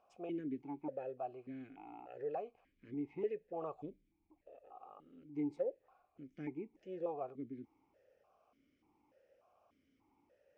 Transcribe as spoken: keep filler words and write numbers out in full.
पाँच महिनाभित्रका बालबालिकाहरूलाई हामी फेरि पूर्ण खोप दिन्छौँ ताकि ती रोगहरूको विरुद्ध